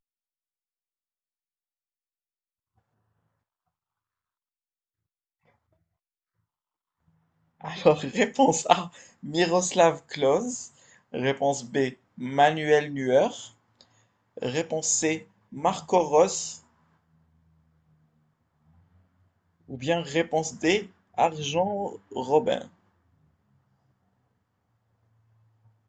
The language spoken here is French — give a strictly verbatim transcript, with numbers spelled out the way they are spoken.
Alors, réponse A, Miroslav Klose. Réponse B, Manuel Neuer. Réponse C, Marco Rose. Ou bien réponse D, Arjen Robben.